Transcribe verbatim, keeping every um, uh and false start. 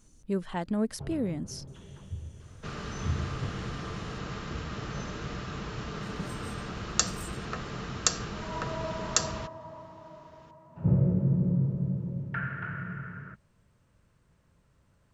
You've had no experience.